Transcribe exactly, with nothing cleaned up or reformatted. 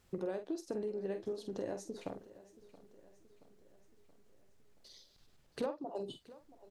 Wenn du bereit bist, dann legen wir direkt los mit der ersten Frage. Glaub mal an.